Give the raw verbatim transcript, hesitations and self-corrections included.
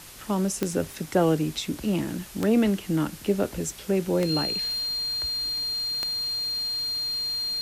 promises of fidelity to Anne, Raymond cannot give up his playboy life.